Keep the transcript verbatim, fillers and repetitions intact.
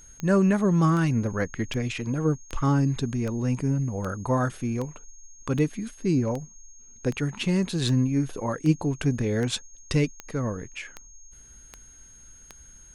No, never mind the reputation. Never pine to be a Lincoln or a Garfield. But if you feel that your chances in youth are equal to theirs, take courage.